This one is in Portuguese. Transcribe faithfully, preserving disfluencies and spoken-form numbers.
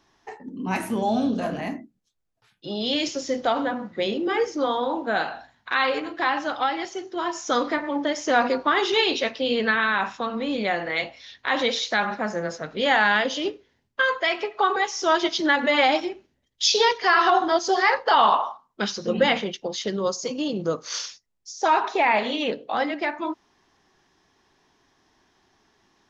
mais longa, né? Isso se torna bem mais longa. Aí, no caso, olha a situação que aconteceu aqui com a gente, aqui na família, né? A gente estava fazendo essa viagem, até que começou a gente na B R, tinha carro ao nosso redor. Mas tudo Sim. bem, a gente continuou seguindo. Só que aí, olha o que aconteceu.